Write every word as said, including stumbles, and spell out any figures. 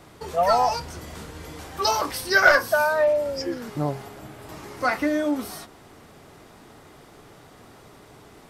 No. Blocks, yes! No. Back heels!